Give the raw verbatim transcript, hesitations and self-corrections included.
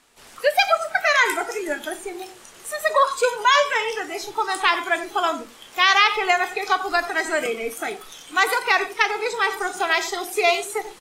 Se você curtiu pra caralho, bota aquele dedo pra cima. Se você curtiu mais ainda, deixa um comentário pra mim falando: caraca, Helena, fiquei com a pulga atrás da orelha. É isso aí. Mas eu quero que cada vez mais profissionais tenham ciência